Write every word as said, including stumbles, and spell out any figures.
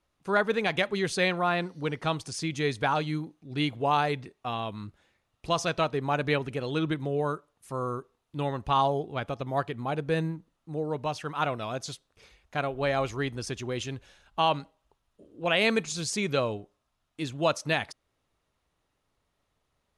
for everything. I get what you're saying, Ryan, when it comes to C J's value league-wide. Um, plus, I thought they might have been able to get a little bit more for Norman Powell. I thought the market might have been more robust for him. I don't know. That's just kind of the way I was reading the situation. Um, what I am interested to see, though, is what's next.